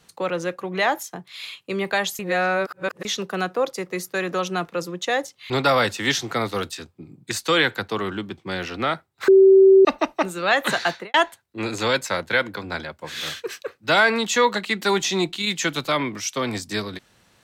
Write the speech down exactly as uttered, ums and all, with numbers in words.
скоро закругляться. И мне кажется, вишенка на торте, эта история должна прозвучать. Ну, давайте, вишенка на торте. История, которую любит моя жена. Называется «Отряд». Называется «Отряд говноляпов», да. Да, ничего, какие-то ученики, что-то там, что они сделали.